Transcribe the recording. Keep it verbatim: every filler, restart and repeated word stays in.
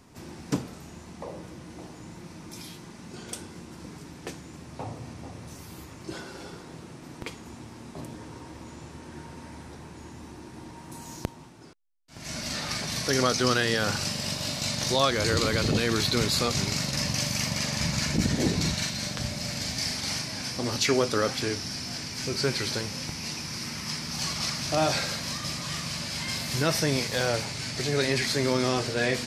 Thinking about doing a uh, vlog out here, but I got the neighbors doing something. I'm not sure what they're up to. Looks interesting. Uh, nothing uh, particularly interesting going on today.